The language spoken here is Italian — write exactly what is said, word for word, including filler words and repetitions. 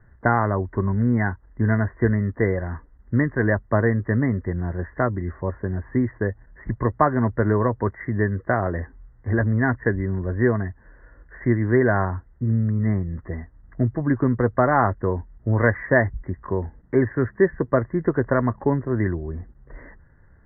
sta l'autonomia di una nazione intera, mentre le apparentemente inarrestabili forze naziste si propagano per l'Europa occidentale e la minaccia di invasione si rivela imminente. Un pubblico impreparato, un re scettico e il suo stesso partito che trama contro di lui.